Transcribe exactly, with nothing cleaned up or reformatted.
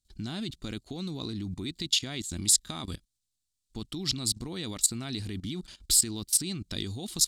Навіть переконували любити чай замість кави. Потужна зброя в арсеналі грибів – псилоцин та його фосфорисовані